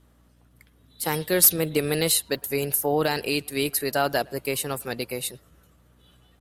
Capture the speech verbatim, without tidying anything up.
Chancres may diminish between four and eight weeks without the application of medication.